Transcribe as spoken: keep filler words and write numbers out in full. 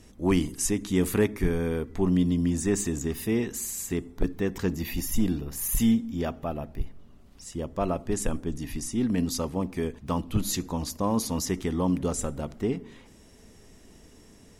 Oui, ce qui est vrai que pour minimiser ces effets, c'est peut-être difficile s'il n'y a pas la paix. S'il n'y a pas la paix, c'est un peu difficile, mais nous savons que dans toutes circonstances, on sait que l'homme doit s'adapter.